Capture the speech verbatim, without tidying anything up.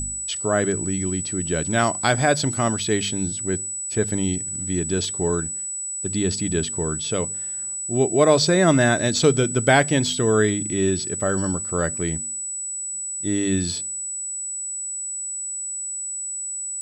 describe it legally to a judge. Now, I've had some conversations with Tiffany via Discord, the D S D Discord. So w- what I'll say on that, and so the, the back end story is, if I remember correctly, is